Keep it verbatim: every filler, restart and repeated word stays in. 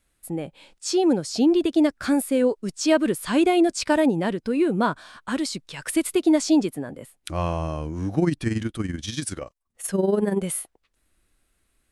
ですね、チームの心理的な慣性を打ち破る最大の力になるという、まあ、ある種逆説的な真実なんです。ああ、動いているという事実が。そうなんです。